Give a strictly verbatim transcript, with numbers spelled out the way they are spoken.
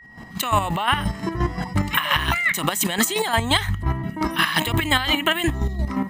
Coba. Ah, coba gimana sih nyalainnya? Ah, cobain nyalain ini, Pravin.